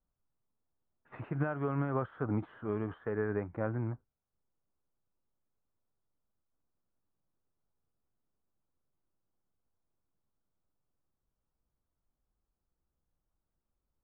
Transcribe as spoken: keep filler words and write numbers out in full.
Fikirler görmeye başladım. Hiç öyle bir şeylere denk geldin mi?